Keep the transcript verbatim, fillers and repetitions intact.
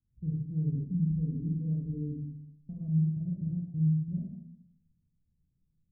it's for in Puerto Rico, I believe. Um, and, and, and that